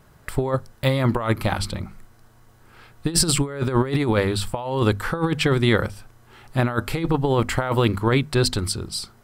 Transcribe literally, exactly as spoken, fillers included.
for A M broadcasting. This is where the radio waves follow the curvature of the Earth and are capable of traveling great distances.